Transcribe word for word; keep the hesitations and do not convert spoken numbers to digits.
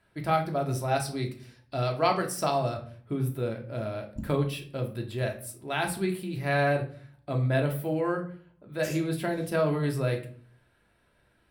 We talked about this last week. Uh, Robert Saleh, who's the uh, coach of the Jets, last week he had a metaphor that he was trying to tell where he's like,